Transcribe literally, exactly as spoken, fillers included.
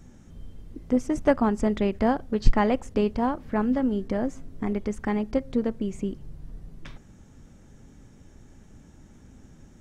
This is the concentrator which collects data from the meters and it is connected to the P C.